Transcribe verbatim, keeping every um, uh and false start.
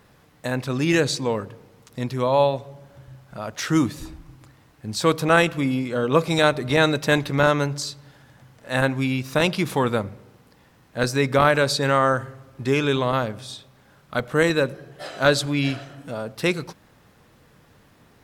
and to lead us, Lord, into all uh, truth. And so tonight we are looking at, again, the Ten Commandments, and we thank you for them as they guide us in our daily lives. I pray that as we uh, take a